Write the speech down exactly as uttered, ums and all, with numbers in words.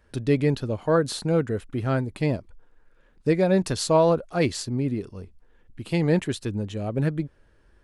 to dig into the hard snowdrift behind the camp. They got into solid ice immediately, became interested in the job, and had begun